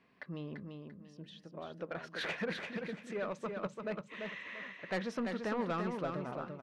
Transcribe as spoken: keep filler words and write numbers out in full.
My, my, myslím, že to bola dobrá skúška, redukcia osobnostnej. Takže som tú tému veľmi sledovala.